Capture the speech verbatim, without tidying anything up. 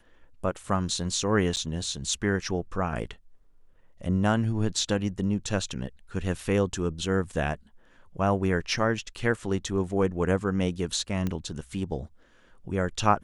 but from censoriousness and spiritual pride. And none who had studied the New Testament could have failed to observe that, while we are charged carefully to avoid whatever may give scandal to the feeble, we are taught